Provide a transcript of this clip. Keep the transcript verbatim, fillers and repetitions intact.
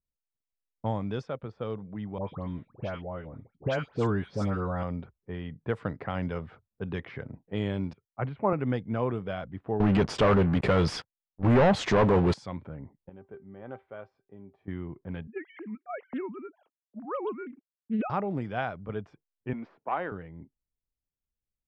On this episode, we welcome Chad Weiland. Chad's story is centered around a different kind of addiction. And I just wanted to make note of that before we get started, because we all struggle with something. And if it manifests into an addiction, I feel that it's relevant. Not only that, but it's inspiring